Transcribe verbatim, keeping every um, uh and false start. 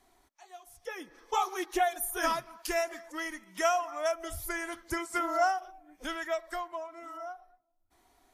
What we came to see? I can't agree to go. Let me see the juice around. Here we go, come on around.